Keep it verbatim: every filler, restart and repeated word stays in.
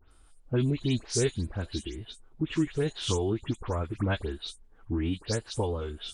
omitting certain passages which refer solely to private matters, reads as follows.